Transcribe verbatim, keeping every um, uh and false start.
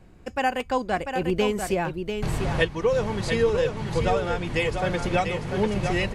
para recaudar para evidencia. evidencia. El Buró de Homicidio del Condado de Miami-Dade está investigando un incidente